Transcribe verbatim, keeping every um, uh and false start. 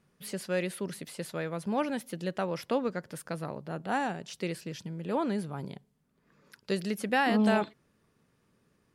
все свои ресурсы, все свои возможности для того, чтобы, как ты сказала, да-да, четыре с лишним миллиона и звание. То есть для тебя mm-hmm. это